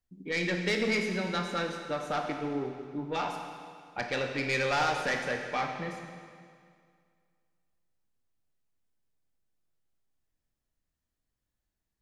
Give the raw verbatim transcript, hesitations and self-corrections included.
E ainda teve rescisão da, da S A F do, do Vasco, aquela primeira lá, sete sete Partners.